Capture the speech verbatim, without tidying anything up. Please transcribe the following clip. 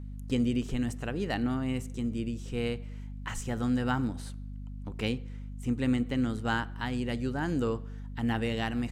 quien dirige nuestra vida, no es quien dirige hacia dónde vamos, ¿ok? Simplemente nos va a ir ayudando a navegar mejor